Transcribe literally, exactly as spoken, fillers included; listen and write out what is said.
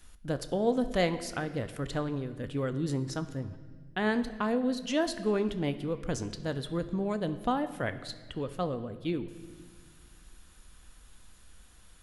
That's all the thanks I get for telling you that you are losing something. And I was just going to make you a present that is worth more than five francs to a fellow like you.